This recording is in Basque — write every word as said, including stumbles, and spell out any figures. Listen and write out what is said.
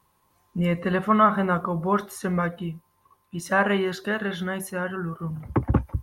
Nire telefono-agendako bost zenbaki izarrei esker ez naiz zeharo lurrun.